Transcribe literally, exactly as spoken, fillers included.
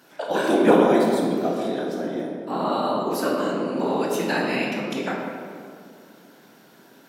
어떤 변화가 있었습니까? 그 일 년 사이에? 어, 우선은 뭐 지난해 경기가